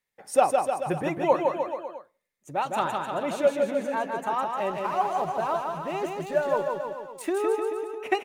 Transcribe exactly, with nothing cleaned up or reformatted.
So, so the big board. It's about time. time. Let me show you who's at the top. And how about this, Joe? Two